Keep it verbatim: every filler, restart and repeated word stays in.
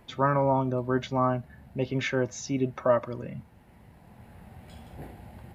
Just run it along the ridge line, making sure it's seated properly.